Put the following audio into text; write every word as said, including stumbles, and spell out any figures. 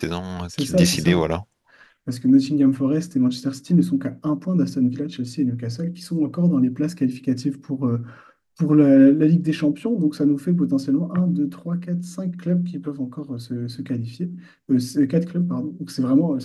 saison C'est qui se ça, c'est décidait, ça. voilà. Parce que Nottingham Forest et Manchester City ne sont qu'à un point d'Aston Villa, Chelsea et Newcastle, qui sont encore dans les places qualificatives pour, euh, pour la, la Ligue des Champions. Donc ça nous fait potentiellement un, deux, trois, quatre, cinq clubs qui peuvent encore euh, se, se qualifier. Euh, c'est- quatre clubs, pardon. Donc c'est vraiment,